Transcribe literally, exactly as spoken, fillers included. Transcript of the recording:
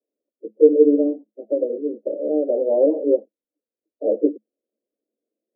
trên đây đi ra, và sau đấy mình sẽ đóng gói lại được. Đấy, thì